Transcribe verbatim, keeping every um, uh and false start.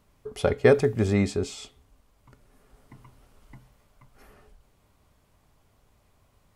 psychiatric diseases.